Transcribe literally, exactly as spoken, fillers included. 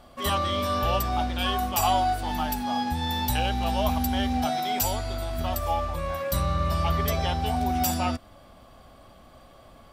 ओम अग्नि स्वाहा ओम सोमाय स्वाहा। हे प्रभु, हम में एक अग्नि हो तो दूसरा सोम हो जाए। अग्नि कहते हैं उष्णता